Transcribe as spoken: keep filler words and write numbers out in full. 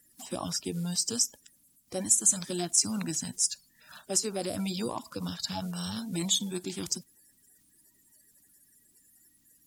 für ausgeben müsstest, dann ist das in Relation gesetzt. Was wir bei der M E U auch gemacht haben, war, Menschen wirklich auch zu